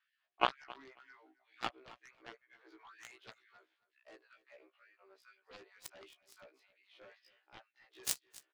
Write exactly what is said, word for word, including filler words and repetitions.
I don't really know. I, mean, I think maybe because of my age, I kind of ended up getting played on a certain radio station, certain T V shows, and it just